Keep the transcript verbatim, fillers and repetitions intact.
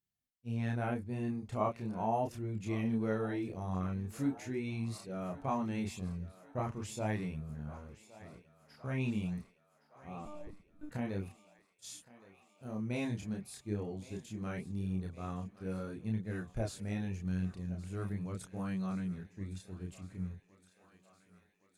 And I've been talking all through January on fruit trees, uh, pollination, proper siting, uh, training, uh, kind of uh, management skills that you might need about uh, integrated pest management and observing what's going on in your trees so that you can